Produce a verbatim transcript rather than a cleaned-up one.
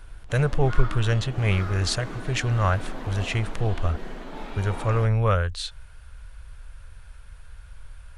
Then the pauper presented me with a sacrificial knife of the chief pauper, with the following words: